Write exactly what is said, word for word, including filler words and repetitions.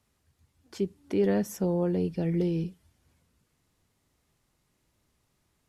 சித்திர சோலைகளே